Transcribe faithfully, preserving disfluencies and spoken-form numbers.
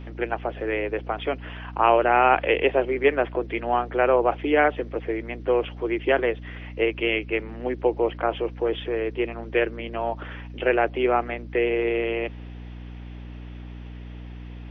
en plena fase de, de expansión. Ahora eh, esas viviendas continúan, claro, vacías en procedimientos judiciales eh, que, que en muy pocos casos pues eh, tienen un término relativamente